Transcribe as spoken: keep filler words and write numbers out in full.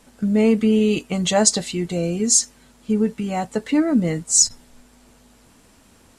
Maybe in just a few days he would be at the Pyramids.